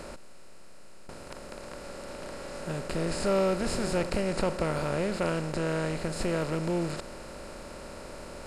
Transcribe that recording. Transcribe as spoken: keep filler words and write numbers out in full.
Okay, so this is a Kenya Topper hive, and uh, you can see I've removed